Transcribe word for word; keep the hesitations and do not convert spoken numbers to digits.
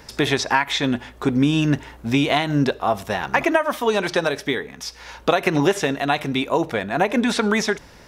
Suspicious action could mean the end of them. I can never fully understand that experience, but I can listen and I can be open and I can do some research.